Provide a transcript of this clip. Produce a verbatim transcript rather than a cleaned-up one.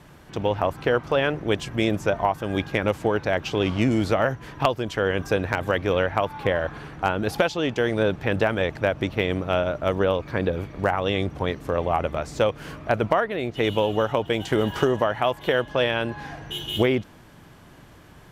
Healthcare plan, which means that often we can't afford to actually use our health insurance and have regular health care. Um, especially during the pandemic, that became a, a real kind of rallying point for a lot of us. So at the bargaining table, we're hoping to improve our health care plan, wage